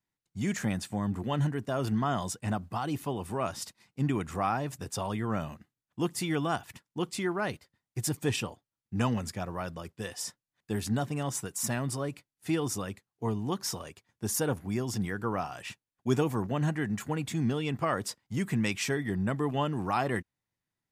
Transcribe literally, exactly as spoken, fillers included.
You transformed one hundred thousand miles and a body full of rust into a drive that's all your own. Look to your left. Look to your right. It's official. No one's got a ride like this. There's nothing else that sounds like, feels like, or looks like the set of wheels in your garage. With over one hundred twenty-two million parts, you can make sure your number one ride or